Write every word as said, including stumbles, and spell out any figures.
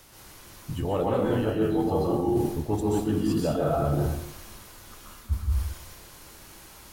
Durant la première période de travaux, on construit d'ici la halle.